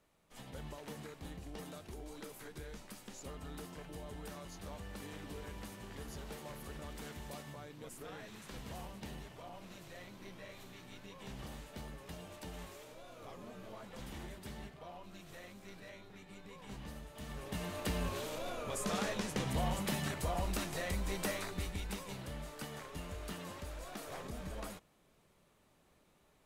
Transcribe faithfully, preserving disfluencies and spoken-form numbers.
Remember when you dig hole that hole you for dead. Certain little boy we all stop deal with. Clips of them a friend and them bad mind your friend. My style is the bomb, the bomb, the dang, the dang, diggy diggy. A room boy no play with the bomb, the dang, the dang, diggy diggy. My style is the bomb, the bomb, the dang, the dang, diggy diggy.